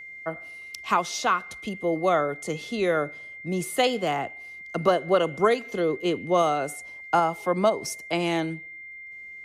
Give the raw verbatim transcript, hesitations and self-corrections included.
how shocked people were to hear me say that, but what a breakthrough it was uh, for most. And